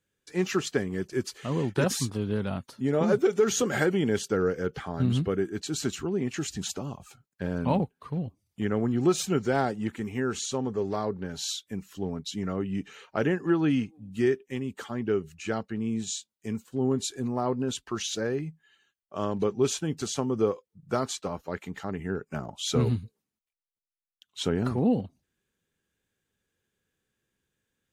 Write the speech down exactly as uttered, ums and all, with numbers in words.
interesting. It, it's I will definitely do that. You know, cool. There's some heaviness there at times, mm-hmm. but it, it's just it's really interesting stuff. And oh, cool. You know, when you listen to that, you can hear some of the loudness influence. You know, you I didn't really get any kind of Japanese influence in loudness per se, um, but listening to some of the that stuff, I can kind of hear it now. So, mm-hmm. so yeah, cool.